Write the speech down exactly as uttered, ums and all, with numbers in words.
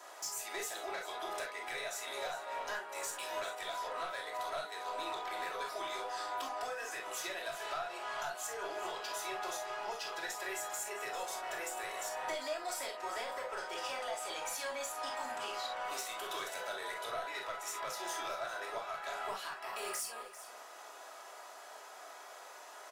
Si ves alguna conducta que creas ilegal antes y durante la jornada electoral del domingo primero de julio, tú puedes denunciar en la FEPADE al cero uno ochocientos, ocho tres tres, siete dos tres tres. Tenemos el poder de proteger las elecciones y cumplir. Instituto Estatal Electoral y de Participación Ciudadana de Oaxaca. Oaxaca. Elecciones.